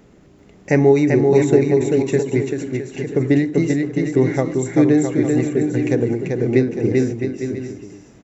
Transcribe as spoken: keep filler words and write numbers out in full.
M O E will also implement teachers with capabilities to help students with different academic abilities.